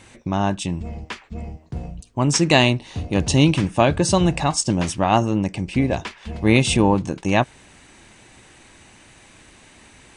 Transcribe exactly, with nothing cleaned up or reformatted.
margin. Once again, your team can focus on the customers rather than the computer, reassured that the app